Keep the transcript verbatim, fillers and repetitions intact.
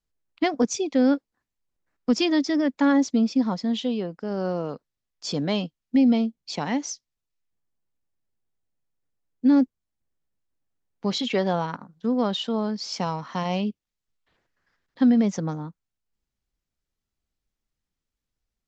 哎，我记得，我记得这个大 S 明星好像是有个姐妹妹妹小 S。那我是觉得啦，如果说小孩他妹妹怎么了？